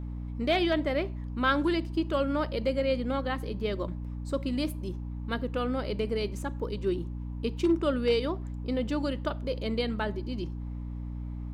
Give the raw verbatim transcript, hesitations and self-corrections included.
nde yontere ma ngule kiki tolno e degré nogas e jeegom soki lesdi maki tolno e degré sappo e joyi e cimtol weeyo ina jogori tobde e nden balde didi